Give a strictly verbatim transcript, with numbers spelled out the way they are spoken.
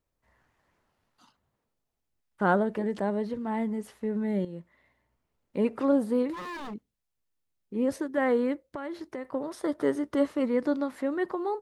Falam que ele tava demais nesse filme aí. Inclusive, isso daí pode ter com certeza interferido no filme como um